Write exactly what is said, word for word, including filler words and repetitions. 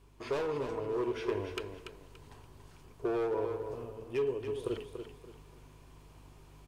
жалобы на моего решения по делу административного.